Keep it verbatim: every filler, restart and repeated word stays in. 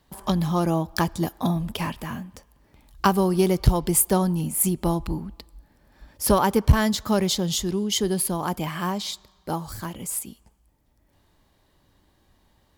آنها را قتل عام کردند. اوایل تابستانی زیبا بود. ساعت پنج کارشان شروع شد و ساعت هشت به آخر رسید.